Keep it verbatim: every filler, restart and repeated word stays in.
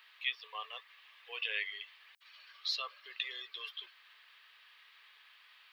की जमानत हो जाएगी। सब पीटीआई दोस्तों